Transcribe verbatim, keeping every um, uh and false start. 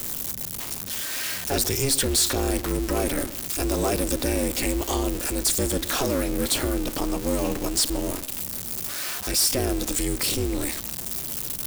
As the eastern sky grew brighter, and the light of the day came on, and its vivid coloring returned upon the world once more, I scanned the view keenly.